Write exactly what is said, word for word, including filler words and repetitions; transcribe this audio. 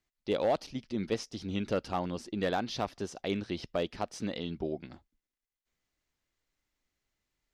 Der Ort liegt im westlichen Hintertaunus in der Landschaft des Einrich bei Katzenelnbogen.